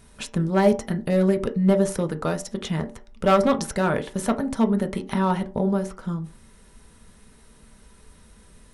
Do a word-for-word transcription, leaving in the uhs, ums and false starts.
Watched them late and early, but never saw the ghost of a chance. But I was not discouraged, for something told me that the hour had almost come.